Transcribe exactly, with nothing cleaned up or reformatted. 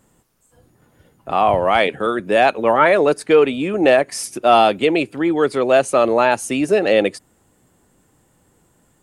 All right, heard that. Ryan, let's go to you next. Uh, give me three words or less on last season and. Ex-